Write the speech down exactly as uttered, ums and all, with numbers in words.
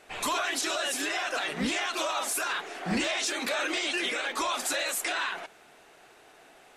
Кончилось лето, нету овса, нечем кормить игроков ЦСКА.